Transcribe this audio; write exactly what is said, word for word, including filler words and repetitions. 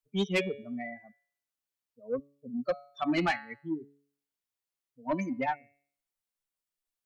พี่ใช้ผมทำไงครับเดี๋ยวผมก็ทำไม่ใหม่เลยพี่ผมว่าไม่เห็นยาก